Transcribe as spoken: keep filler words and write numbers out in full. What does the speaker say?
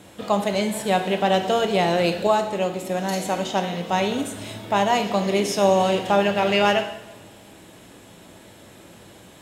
Conferencia preparatoria de cuatro que se van a desarrollar en el país para el Congreso Pablo Carlevaro.